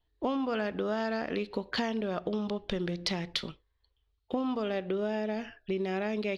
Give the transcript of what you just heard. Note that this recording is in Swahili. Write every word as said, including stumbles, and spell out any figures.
Umbo la duara liko kando ya umbo pembe tatu. Umbo la duara lina rangi ya